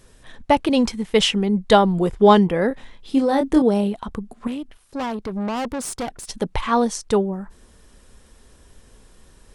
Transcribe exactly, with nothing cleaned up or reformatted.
Beckoning to the fisherman, dumb with wonder, he led the way up a great flight of marble steps to the palace door.